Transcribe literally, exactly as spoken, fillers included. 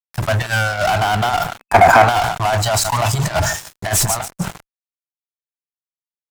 kepada anak-anak, kanak-kanak pelajar sekolah kita. Dan semalam